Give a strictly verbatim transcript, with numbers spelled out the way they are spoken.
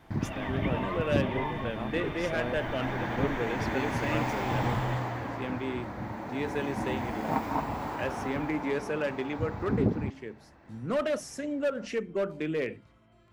They, they had that confidence. Don't worry. It's very saying C M D G S L is saying it. As C M D G S L had delivered twenty-three ships, not a single ship got delayed.